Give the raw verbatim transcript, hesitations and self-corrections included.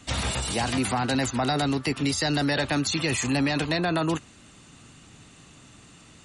Iary Livandrana Efa Malala no teknisianina miaraka amintsika Jules Miandrinena nanolo